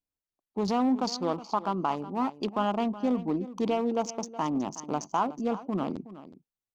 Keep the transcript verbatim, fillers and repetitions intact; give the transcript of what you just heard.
Poseu un cassó al foc amb aigua i quan arrenqui el bull tireu-hi les castanyes, la sal i el fonoll.